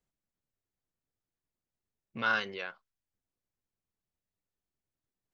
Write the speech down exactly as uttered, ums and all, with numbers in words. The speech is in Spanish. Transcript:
Man, ya.